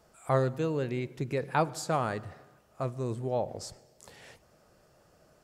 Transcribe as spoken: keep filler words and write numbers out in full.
our ability to get outside of those walls.